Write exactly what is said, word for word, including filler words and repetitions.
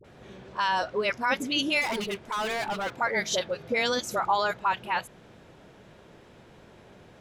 Uh, we are proud to be here and even prouder of our partnership with Peerless for all our podcasts.